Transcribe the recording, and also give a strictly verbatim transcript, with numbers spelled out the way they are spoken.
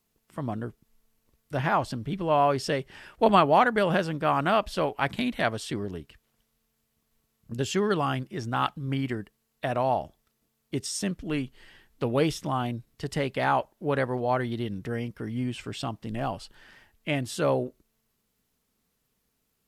from under the house. And people always say, well, my water bill hasn't gone up, so I can't have a sewer leak. The sewer line is not metered at all. It's simply the waste line to take out whatever water you didn't drink or use for something else. And so